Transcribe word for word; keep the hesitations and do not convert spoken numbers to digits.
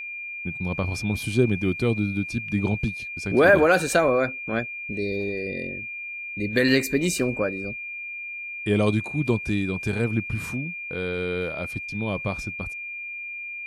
n'étendra pas forcément le sujet, mais des hauteurs de, de type des grands pics. C'est ça que ouais, voilà, c'est ça, ouais, ouais. ouais. Des... des belles expéditions, quoi, disons. Et alors, du coup, dans tes, dans tes rêves les plus fous, euh, effectivement, à part cette partie